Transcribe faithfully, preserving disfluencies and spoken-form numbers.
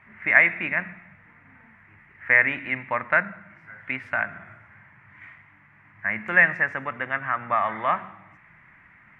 V I P kan? Very important pisan. Nah, itulah yang saya sebut dengan hamba Allah